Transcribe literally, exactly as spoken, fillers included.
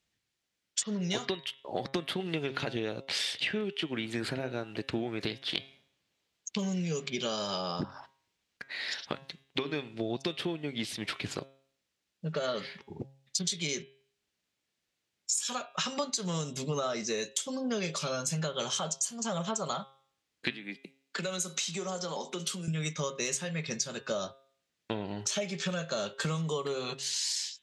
초능력? 어떤 어떤 초능력을 가져야 효율적으로 인생 살아가는데 도움이 될지. 초능력이라. 아, 너는 뭐 어떤 초능력이 있으면 좋겠어? 그러니까 솔직히 사람 한 번쯤은 누구나 이제 초능력에 관한 생각을 하, 상상을 하잖아. 그지 그지. 그러면서 비교를 하잖아. 어떤 초능력이 더 내 삶에 괜찮을까, 어. 살기 편할까, 그런 거를